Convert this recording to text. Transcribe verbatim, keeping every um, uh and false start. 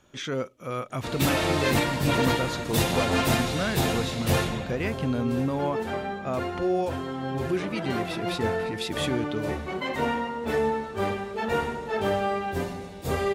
Автомобиля мотоцикл не знаю, восемнадцатого Корякина, но по... Вы же видели все, все, все, все, всю эту...